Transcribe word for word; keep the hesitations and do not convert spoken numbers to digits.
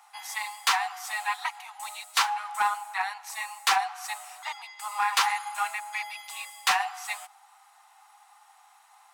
Dancing, dancing, I like it when you turn around. Dancing, dancing, let me put my hand on it, baby, keep dancing.